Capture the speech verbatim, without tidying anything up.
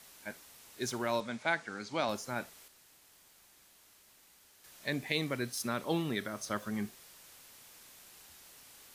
That is a relevant factor as well. It's not... And pain, but it's not only about suffering and